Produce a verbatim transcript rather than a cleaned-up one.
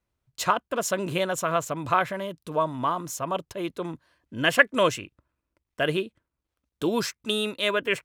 छात्रसङ्घेन सह सम्भाषणे त्वं मां समर्थयितुं न शक्नोषि तर्हि तूष्णीम् एव तिष्ठ।